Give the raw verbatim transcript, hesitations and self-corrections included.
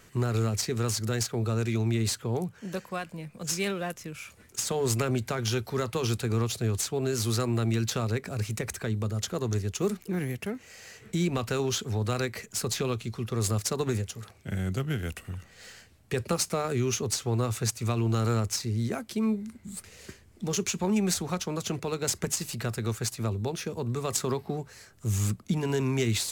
narrację wraz z Gdańską Galerią Miejską. Dokładnie, od wielu lat już. Są z nami także kuratorzy tegorocznej odsłony, Zuzanna Mielczarek, architektka i badaczka. Dobry wieczór. Dobry wieczór. I Mateusz Włodarek, socjolog i kulturoznawca. Dobry wieczór. E, dobry wieczór. Piętnasta już odsłona festiwalu narracji. Jakim... Może przypomnijmy słuchaczom, na czym polega specyfika tego festiwalu, bo on się odbywa co roku w innym miejscu.